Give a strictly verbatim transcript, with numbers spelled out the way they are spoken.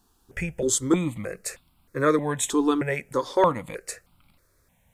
people's movement. In other words, to eliminate the heart of it.